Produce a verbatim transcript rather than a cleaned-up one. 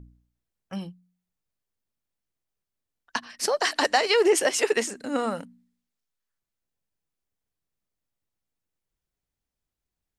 うん。あ、そうだ、あ、大丈夫です、大丈夫です。うん。